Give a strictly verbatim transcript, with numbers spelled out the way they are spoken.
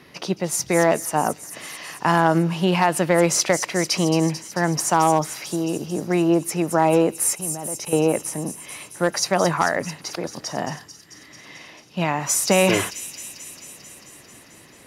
to keep his spirits up. Um, he has a very strict routine for himself. He, he reads, he writes, he meditates, and he works really hard to be able to, yeah, stay...